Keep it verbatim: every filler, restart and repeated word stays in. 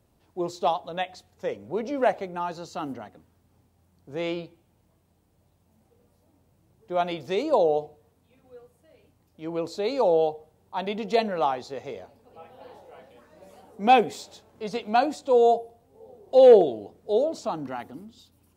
we'll start the next thing. Would you recognize a sun dragon? The... Do I need the or? You will see. You will see, or I need a generalizer here. Most. Is it most or all? All sun dragons